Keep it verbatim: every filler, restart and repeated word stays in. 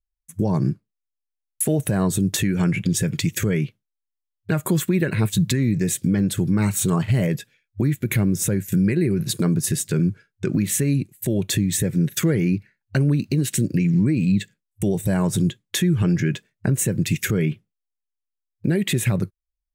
one, four thousand two hundred seventy-three. Now, of course, we don't have to do this mental maths in our head. We've become so familiar with this number system that we see four two seven three and we instantly read four thousand two hundred seventy-three. Notice how the